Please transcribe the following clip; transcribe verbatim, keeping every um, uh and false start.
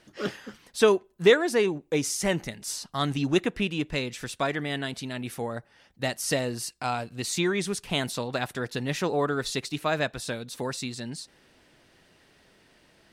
So there is a, a sentence on the Wikipedia page for Spider-Man nineteen ninety-four that says uh, the series was canceled after its initial order of sixty-five episodes, four seasons.